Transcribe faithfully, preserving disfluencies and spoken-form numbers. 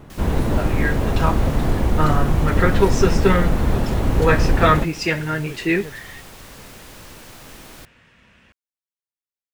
Uh, here at the top, um, my Pro Tools system, Lexicon P C M ninety-two.